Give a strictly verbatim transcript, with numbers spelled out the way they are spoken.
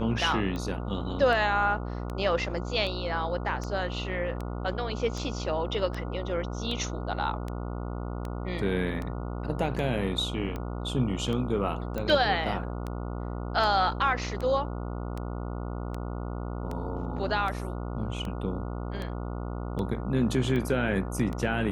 方试一下，嗯嗯。对啊，你有什么建议啊？我打算是呃弄一些气球，这个肯定就是基础的了。嗯，对，她大概是是女生对吧？大概多大？呃，二十多，哦，不到二十五。二十多，嗯。OK， 那就是在自己家里